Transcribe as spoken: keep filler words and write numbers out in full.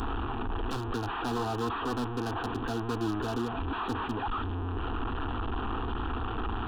emplazado a dos horas de la capital de Bulgaria, Sofía.